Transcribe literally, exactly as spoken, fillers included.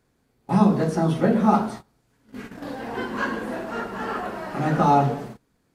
Wow, that sounds red hot. And I thought,